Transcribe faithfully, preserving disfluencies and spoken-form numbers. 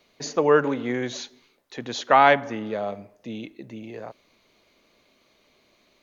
It's the word we use to describe the uh, the the uh,